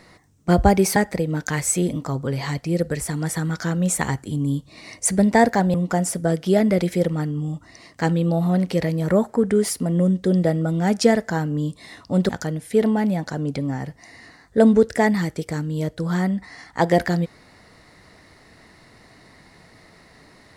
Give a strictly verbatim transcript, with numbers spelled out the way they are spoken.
Bapa di surga, terima kasih Engkau boleh hadir bersama-sama kami saat ini. Sebentar kami renungkan sebagian dari firman-Mu. Kami mohon kiranya Roh Kudus menuntun dan mengajar kami untuk akan firman yang kami dengar. Lembutkan hati kami ya Tuhan, agar kami